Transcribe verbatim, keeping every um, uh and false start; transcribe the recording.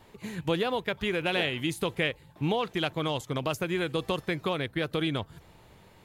Vogliamo capire da lei, visto che molti la conoscono, basta dire dottor Tencone qui a Torino,